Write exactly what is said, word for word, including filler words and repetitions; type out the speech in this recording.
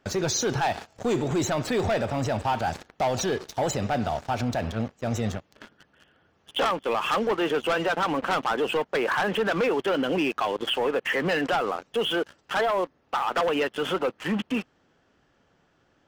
这个事态会不会向最坏的方向发展，导致朝鲜半岛发生战争？江先生，这样子了，韩国的一些专家他们看法就是说，北韩现在没有这个能力搞所谓的全面战了，就是他要打的话也只是个局地。